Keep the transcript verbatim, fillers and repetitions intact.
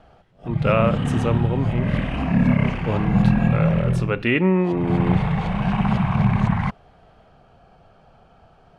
und da zusammen rumhängen. Und äh, also bei denen